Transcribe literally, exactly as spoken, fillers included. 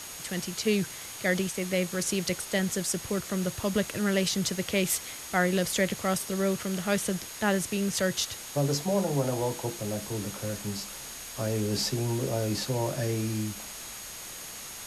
twenty-two. Gardaí say they've received extensive support from the public in relation to the case. Barry lives straight across the road from the house that, that is being searched. Well, this morning when I woke up and I pulled the curtains, I was seeing, I saw a